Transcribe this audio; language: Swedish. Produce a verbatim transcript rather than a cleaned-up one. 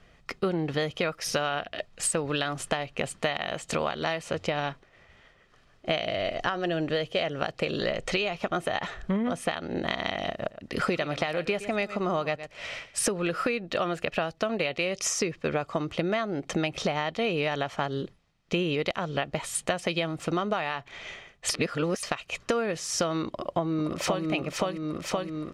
undviker också solens starkaste strålar, så att jag eh, ja, men undviker elva till tre kan man säga. Mm. Och sen eh, skydda med kläder. Och det ska man ju komma ihåg att solskydd, om man ska prata om det, det är ett superbra komplement, men kläder är ju i alla fall, det är ju det allra bästa. Så jämför man bara psykologisk faktor som om folk om, tänker folk, om, folk,